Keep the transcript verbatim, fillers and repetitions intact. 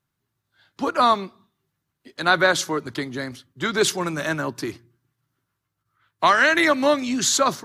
Put, um, and I've asked for it in the King James. Do this one in the N L T. Are any among you suffering?